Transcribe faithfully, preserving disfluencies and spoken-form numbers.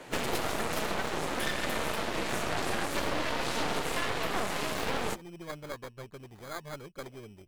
ఎనిమిది వందల డెబ్బై తొమ్మిది జనాభాను కలిగి ఉంది.